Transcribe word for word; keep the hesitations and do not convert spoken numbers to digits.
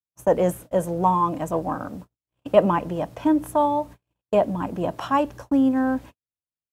that is as long as a worm. It might be a pencil, it might be a pipe cleaner,